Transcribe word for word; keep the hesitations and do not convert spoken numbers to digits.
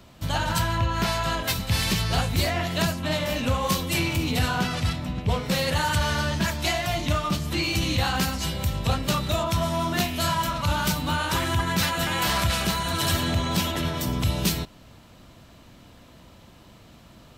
Las viejas melodías, volverán aquellos días cuando comenzaba más.